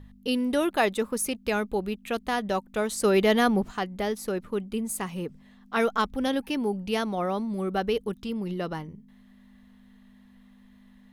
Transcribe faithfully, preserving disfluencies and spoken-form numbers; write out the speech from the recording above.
ইন্দোৰ কাৰ্যসূচীত তেওঁৰ পবিত্ৰতা ডক্টৰ চৈয়দনা মুফাদ্দাল চৈফুদ্দিন চাহেব আৰু আপোনালোকে মোক দিয়া মৰম মোৰ বাবে অতি মূল্যৱান।